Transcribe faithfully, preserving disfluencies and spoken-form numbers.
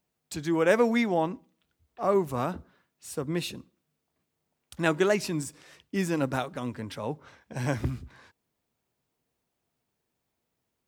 to do whatever we want over submission. Now, Galatians isn't about gun control. Um,